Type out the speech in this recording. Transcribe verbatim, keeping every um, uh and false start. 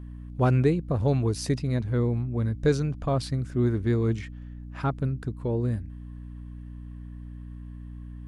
One day Pahom was sitting at home when a peasant passing through the village happened to call in.